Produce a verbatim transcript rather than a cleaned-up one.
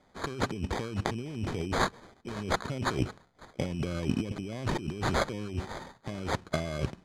first in third canoeing case in this country. And uh, yet the answer to this story has uh,